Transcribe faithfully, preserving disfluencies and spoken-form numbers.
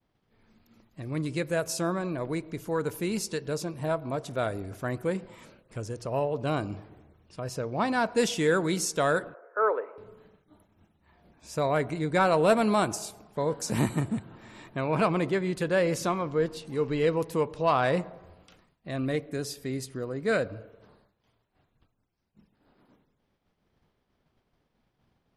And when you give that sermon a week before the feast, it doesn't have much value, frankly, because it's all done. So I said, why not this year we start early? So I, you've got eleven months, folks. And what I'm going to give you today, some of which you'll be able to apply and make this feast really good.